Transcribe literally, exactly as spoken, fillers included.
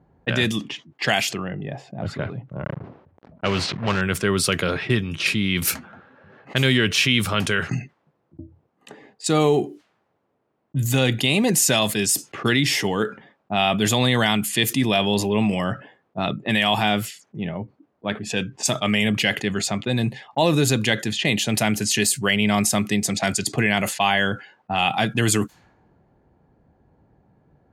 I yeah. did trash the room. Yes, absolutely. Okay. All right. I was wondering if there was like a hidden Cheeve. I know you're a Cheeve hunter. So the game itself is pretty short. Uh, there's only around fifty levels, a little more. Uh, and they all have, you know, like we said, a main objective or something. And all of those objectives change. Sometimes it's just raining on something. Sometimes it's putting out a fire. Uh, I, there was a